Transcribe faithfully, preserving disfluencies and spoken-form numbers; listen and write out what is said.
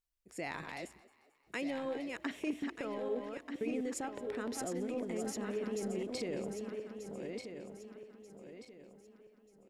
Exactly. I know, yeah, I know. Bringing this up prompts a little anxiety in me too.